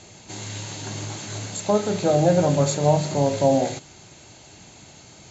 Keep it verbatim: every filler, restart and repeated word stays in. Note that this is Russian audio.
сколько километров барселонского тому